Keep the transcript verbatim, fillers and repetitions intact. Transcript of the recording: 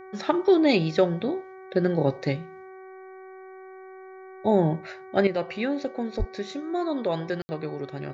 삼분의 이 정도 되는 것 같아. 어, 아니, 나 비욘세 콘서트 십만 원도 안 되는 가격으로 다녀왔